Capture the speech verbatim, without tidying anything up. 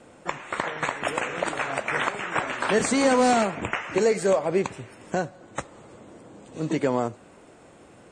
ميرسي يا ماما. كلك ذوق حبيبتي. ها وانت كمان.